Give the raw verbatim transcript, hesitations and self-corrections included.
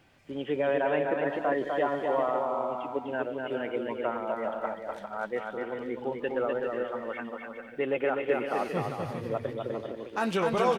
significa veramente prestare il fianco a un tipo di narrazione che è lontana dalla realtà. Adesso secondo me i content della web stanno facendo delle grazie risalte. Angelo, però